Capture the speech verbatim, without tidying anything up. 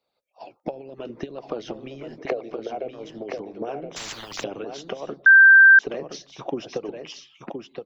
El poble manté la fesomia que li donaren els musulmans, carrers torts, estrets i costeruts.